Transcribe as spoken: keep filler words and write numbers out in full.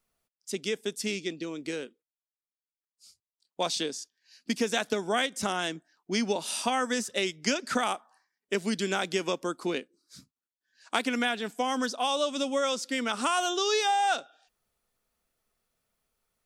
to get fatigue in doing good. Watch this. Because at the right time, we will harvest a good crop if we do not give up or quit. I can imagine farmers all over the world screaming, hallelujah!